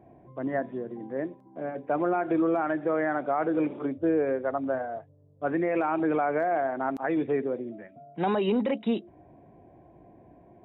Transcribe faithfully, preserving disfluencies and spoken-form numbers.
பணியாற்றி வருகின்றேன். தமிழ்நாட்டில் உள்ள அனைத்து வகையான காடுகள் குறித்து கடந்த பதினேழு ஆண்டுகளாக நான் ஆய்வு செய்து வருகின்றேன். நம்ம இன்றைக்கு